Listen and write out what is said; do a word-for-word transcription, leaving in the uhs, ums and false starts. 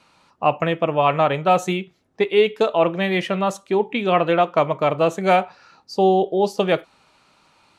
ਆਪਣੇ ਪਰਿਵਾਰ ਨਾਲ ਰਹਿੰਦਾ ਸੀ ਤੇ ਇਹ ਇੱਕ ਆਰਗੇਨਾਈਜੇਸ਼ਨ ਦਾ ਸਿਕਿਉਰਿਟੀ ਗਾਰਡ ਜਿਹੜਾ ਕੰਮ ਕਰਦਾ ਸੀਗਾ। ਸੋ ਉਸ ਵਿਅਕਤੀ